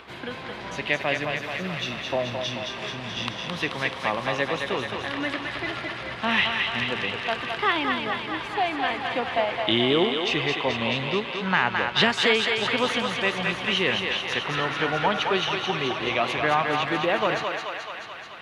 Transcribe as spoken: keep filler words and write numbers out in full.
Fruta. Você quer fazer um fundi, fundi, fundi. Não sei como é que fala, mas é gostoso. Ah, mas eu prefiro fruta. Ai, ainda bem. Não sei mais o que eu pego. Eu te recomendo nada. Já sei, por que você não pega um refrigerante? Você comeu, pegou um monte de coisa de comer. Legal, você pegou uma coisa de beber agora.